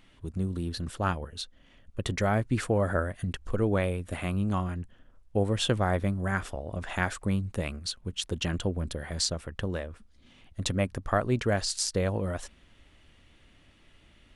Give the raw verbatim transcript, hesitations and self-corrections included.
with new leaves and flowers, but to drive before her and to put away the hanging-on, over-surviving raffle of half-green things which the gentle winter has suffered to live, and to make the partly dressed stale earth